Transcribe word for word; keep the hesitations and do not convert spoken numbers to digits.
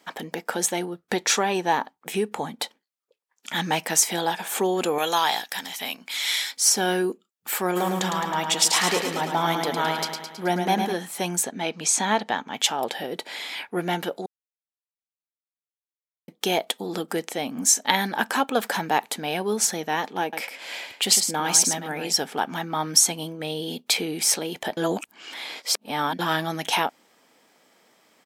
happen because they would betray that viewpoint and make us feel like a fraud or a liar kind of thing. So for a long time I just had it in my mind, and I'd remember the things that made me sad about my childhood, remember all get all the good things, and a couple have come back to me, I will say that, like, like just, just nice, nice memories memory. of like my mum singing me to sleep at law, yeah, lying on the couch